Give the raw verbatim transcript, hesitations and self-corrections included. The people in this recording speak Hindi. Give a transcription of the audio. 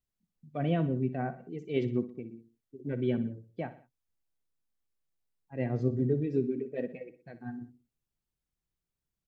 बढ़िया मूवी था इस एज ग्रुप के लिए, इसमें भी हम लोग क्या। अरे हाँ, जुबिडू भी जुबिडू करके एक था गाना।